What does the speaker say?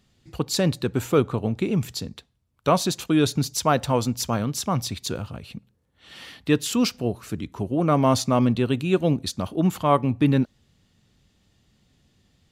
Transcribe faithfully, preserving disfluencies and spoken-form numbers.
Prozent der Bevölkerung geimpft sind. Das ist frühestens zweitausendzweiundzwanzig zu erreichen. Der Zuspruch für die Corona-Maßnahmen der Regierung ist nach Umfragen binnen